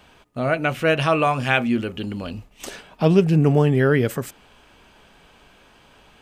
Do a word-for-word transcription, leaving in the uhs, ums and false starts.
All right. Now, Fred, how long have you lived in Des Moines? I've lived in Des Moines area for